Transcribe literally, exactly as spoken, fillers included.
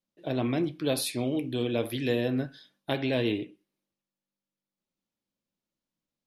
à la manipulation de la vilaine Aglaé.